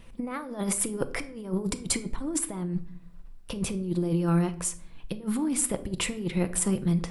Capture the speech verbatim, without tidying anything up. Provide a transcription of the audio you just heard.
Now let us see what Kuya will do to oppose them, continued Lady Aurex, in a voice that betrayed her excitement.